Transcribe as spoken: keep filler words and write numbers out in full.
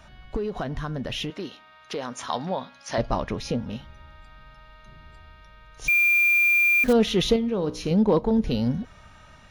归还他们的失地，这样曹沫才保住性命。科是深入秦国宫廷，